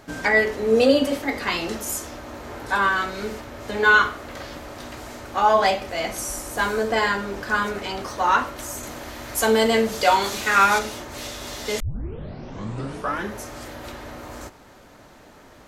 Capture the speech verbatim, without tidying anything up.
are many different kinds. Um, they're not all like this. Some of them come in cloths. Some of them don't have this on the front.